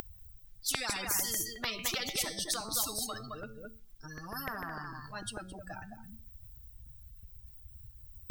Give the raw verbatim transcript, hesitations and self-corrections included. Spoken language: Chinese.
居然是每天全妆出门的啊，完全不敢。